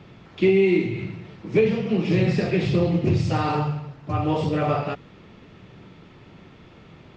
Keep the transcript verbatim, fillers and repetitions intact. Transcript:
que vejam com urgência a questão do Pissarro para nosso Gravatá.